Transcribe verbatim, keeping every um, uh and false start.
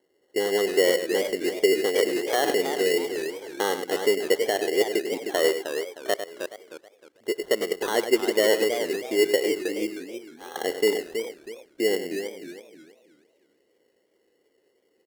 And I wanted to mention just say something that just happened was, um, I think the characteristics because some of the positive developments and the fears that we see, I think, been